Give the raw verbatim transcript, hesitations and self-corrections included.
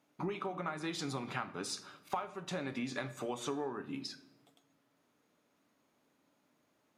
Greek organizations on campus, five fraternities and four sororities.